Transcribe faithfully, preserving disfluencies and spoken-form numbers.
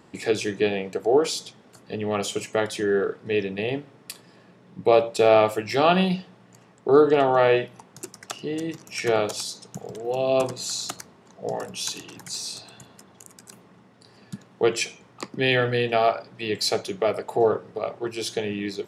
because you're getting divorced and you want to switch back to your maiden name. But uh, for Johnny, we're going to write, he just loves orange seeds, which may or may not be accepted by the court, but we're just going to use it